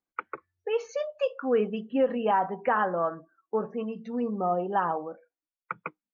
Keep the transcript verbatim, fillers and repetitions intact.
Beth sy'n digwydd i guriad y galon wrth i ni dwymo i lawr?